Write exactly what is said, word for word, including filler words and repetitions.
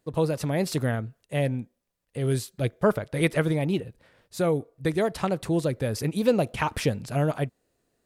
post that to my Instagram, and it was like perfect. Like, it's everything I needed. So like, there are a ton of tools like this, and even like captions. I don't know. I